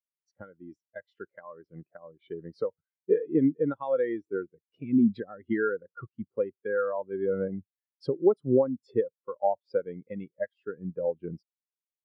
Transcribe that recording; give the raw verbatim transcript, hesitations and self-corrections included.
it's kind of these extra calories and calorie shaving. So in, in the holidays, there's a candy jar here, the cookie plate there, all the other things. So what's one tip for offsetting any extra indulgence